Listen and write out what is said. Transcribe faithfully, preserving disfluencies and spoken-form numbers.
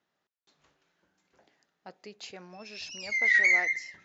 а ты чем можешь мне пожелать